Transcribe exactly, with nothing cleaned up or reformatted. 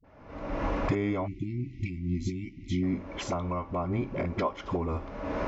Tay Yong Kwang, Eng Lee Seng Gee, Sarangapani and George Collyer